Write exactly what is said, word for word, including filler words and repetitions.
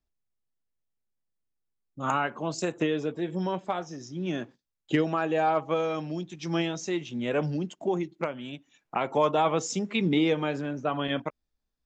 Ah, com certeza. Teve uma fasezinha que eu malhava muito de manhã cedinho. Era muito corrido para mim. Acordava cinco e meia mais ou menos da manhã